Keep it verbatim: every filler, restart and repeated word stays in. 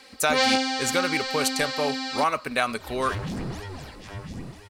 Taki is going to be to push tempo, run up and down the court.